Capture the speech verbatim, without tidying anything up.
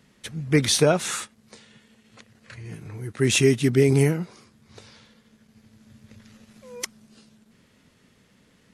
Big stuff. And we appreciate you being here.